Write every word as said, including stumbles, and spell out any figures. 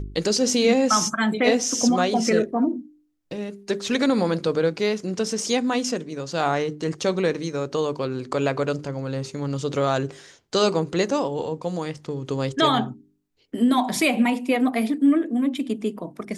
Entonces, si pan es, si francés, ¿tú es cómo, con maíz, qué lo her- comes? eh, te explico en un momento, pero ¿qué es? Entonces, si es maíz hervido, o sea, es el choclo hervido, todo con, con la coronta, como le decimos nosotros al todo completo, o, o cómo es tu, tu maíz tierno. No, no, sí, es maíz tierno, es uno, uno chiquitico, porque